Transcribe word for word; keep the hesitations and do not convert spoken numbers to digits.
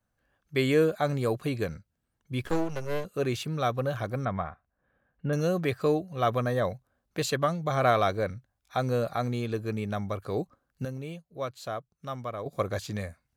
बेयो आंनियाव फैगोन बिखौ नोङो ओरैसिम लाबोनो हागोन नामा? नोङो बेखौ लाबोनायाव बेसेबां भारा लागोन आङो आंनि लोगोनि नाम्बारखौ नोंनि अवाटसआप नाम्बाराव हरगासिनो।